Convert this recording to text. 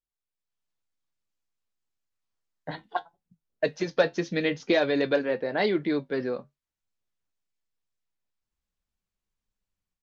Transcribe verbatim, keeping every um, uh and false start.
पच्चीस पच्चीस मिनट्स के अवेलेबल रहते हैं ना यूट्यूब पे जो।